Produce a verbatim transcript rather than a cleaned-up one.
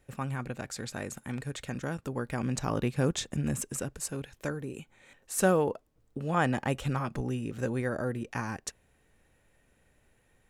Lifelong Habit of Exercise. I'm Coach Kendra, the Workout Mentality Coach, and this is episode thirty. So, one, I cannot believe that we are already at